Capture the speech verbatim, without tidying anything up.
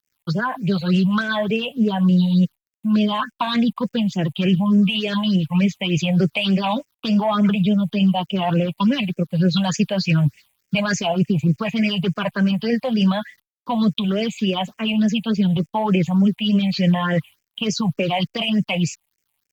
O sea, yo soy madre y a mí me da pánico pensar que algún día mi hijo me esté diciendo tenga, tengo hambre y yo no tenga que darle de comer. Yo creo que eso es una situación demasiado difícil. Pues en el departamento del Tolima, como tú lo decías, hay una situación de pobreza multidimensional que supera el treinta y